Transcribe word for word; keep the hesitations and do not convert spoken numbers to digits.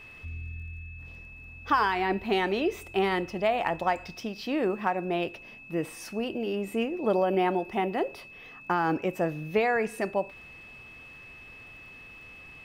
Hi, I'm Pam East, and today I'd like to teach you how to make this sweet and easy little enamel pendant. Um, it's a very simple